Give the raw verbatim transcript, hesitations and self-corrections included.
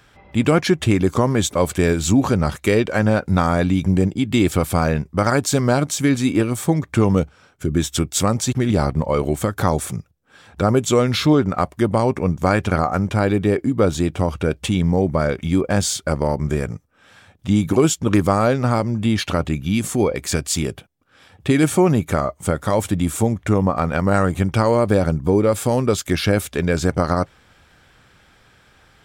Die Deutsche Telekom ist auf der Suche nach Geld einer naheliegenden Idee verfallen. Bereits im März will sie ihre Funktürme für bis zu zwanzig Milliarden Euro verkaufen. Damit sollen Schulden abgebaut und weitere Anteile der Überseetochter T-Mobile U S erworben werden. Die größten Rivalen haben die Strategie vorexerziert. Telefonica verkaufte die Funktürme an American Tower, während Vodafone das Geschäft in der separaten